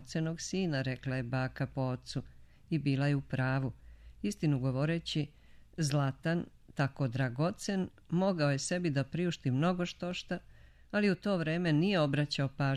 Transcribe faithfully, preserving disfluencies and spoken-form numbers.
cenog sina, rekla je baka po ocu, i bila je u pravu. Istinu govoreći, Zlatan, tako dragocen, mogao je sebi da priušti mnogo štošta, ali u to vreme nije obraćao pažnju